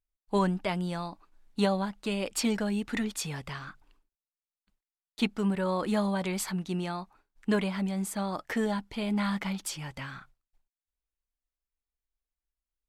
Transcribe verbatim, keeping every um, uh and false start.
온 땅이여 여호와께 즐거이 부를지어다. 기쁨으로 여호와를 섬기며 노래하면서 그 앞에 나아갈지어다.